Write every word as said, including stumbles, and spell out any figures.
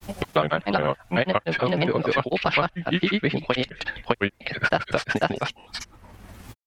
Eine Wende für Europa, welchen Projekt, Projekt, das, das ist das nicht.